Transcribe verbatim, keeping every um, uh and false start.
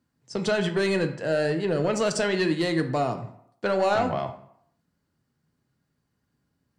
Sometimes you bring in a, uh, you know, when's the last time you did a Jaeger bomb? Been a while? Been a while.